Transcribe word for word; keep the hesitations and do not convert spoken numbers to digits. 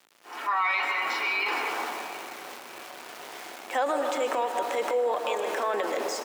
Fries and cheese. Tell them to take off the pickle and the condiments.